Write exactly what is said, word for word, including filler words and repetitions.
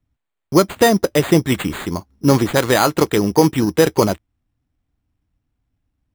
WebTemp è semplicissimo, non vi serve altro che un computer con